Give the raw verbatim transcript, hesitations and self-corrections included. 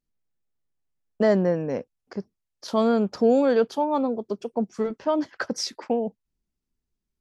네네네. 그, 저는 도움을 요청하는 것도 조금 불편해가지고.